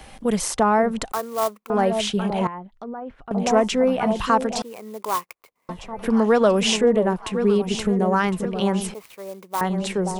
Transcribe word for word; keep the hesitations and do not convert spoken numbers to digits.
What a starved, unloved life she had had, a life of drudgery and poverty and neglect. For Murillo was shrewd enough to read between the lines of Anne's history and Truth.